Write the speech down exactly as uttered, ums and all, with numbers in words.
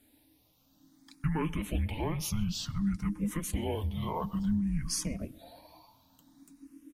Im Alter von dreißig wird er Professor an der Akademie Sodom.